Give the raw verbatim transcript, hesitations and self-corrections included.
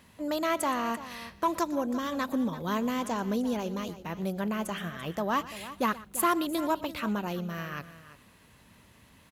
ไม่น่าจะต้องกังวลมากนะคุณหมอว่าน่าจะไม่มีอะไรมากอีกแป๊บนึงก็น่าจะหายแต่ว่าอยากทราบนิดนึงว่าไปทำอะไรมา